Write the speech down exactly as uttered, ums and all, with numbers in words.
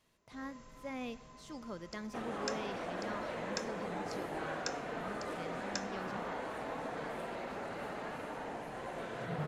它在漱口的当下会不会还要含住很久啊？然后才慢慢掉下来？